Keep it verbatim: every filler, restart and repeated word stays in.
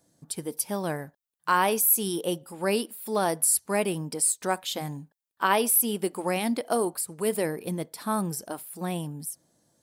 to the tiller. I see a great flood spreading destruction. I see the grand oaks wither in the tongues of flames.